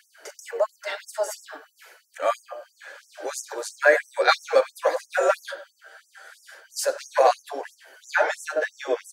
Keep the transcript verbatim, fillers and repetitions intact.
تبكي مرة تعمل فظيعة. اه واسماعيل وقت ما بتروح تتدلع تصدقها على طول. عم تصدقني ومصدقني